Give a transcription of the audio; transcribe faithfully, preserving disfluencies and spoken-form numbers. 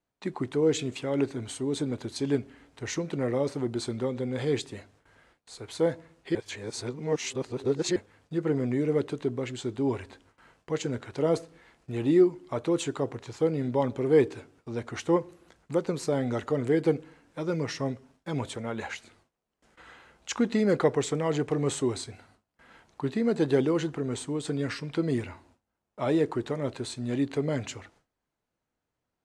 Ti kujtoheshin fjalët e mësuesit me të cilin të shumtën e rasteve bisendonte në heshtje, sepse një prej mënyrave të të bashkëbiseduarit, por që në këtë rast njeriu ato që ka për të thënë i mban për vete dhe kështu vetëm sa e ngarkon veten edhe më shumë emocionalisht. Ç'kujtime ka personazhi për mësuesin? Kujtimet e djaloshit për mësuesin janë shumë të mira. Ai e kujton atë si njeri të mençur,